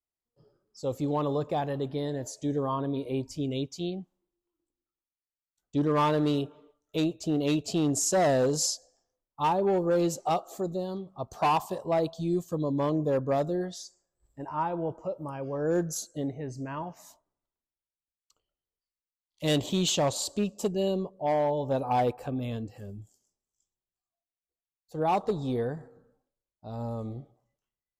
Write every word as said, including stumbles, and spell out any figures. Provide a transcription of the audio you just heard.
So if you want to look at it again, it's Deuteronomy eighteen eighteen. Deuteronomy eighteen eighteen says, I will raise up for them a prophet like you from among their brothers, and I will put my words in his mouth, and he shall speak to them all that I command him. Throughout the year, um,